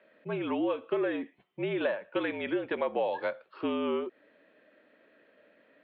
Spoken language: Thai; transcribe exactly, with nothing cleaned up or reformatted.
ไม่รู้อ่ะก็เลยนี่แหละก็เลยมีเรื่องจะมาบอกอ่ะคือ